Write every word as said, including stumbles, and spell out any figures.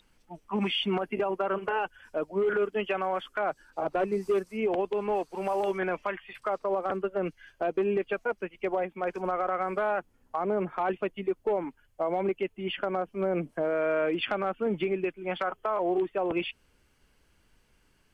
кылмыш ишинин материалдарында күбөлөрдүн жана башка далилдерди одоно бурмалоо менен фальсификаталагандыгын белгилеп жатат. Текебаевдин айтымына караганда анын Альфа Телеком мамлекеттик ишканасынын ишканасынын жеңилдетилген шартта Орусиялык иш